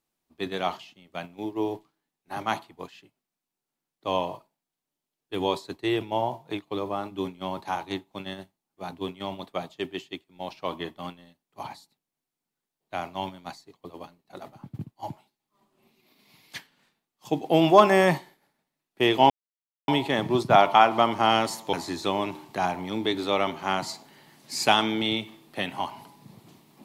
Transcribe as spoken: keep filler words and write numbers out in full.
بدرخشیم و نور و نمکی باشیم تا به واسطه ما ای خداوند دنیا تغییر کنه و دنیا متوجه بشه که ما شاگردان تو هستیم. در نام مسیح خداوند می‌طلبم. آمین. خب عنوان پیغامی که امروز در قلبم هست با عزیزان در میون بگذارم هست سمی پنهان.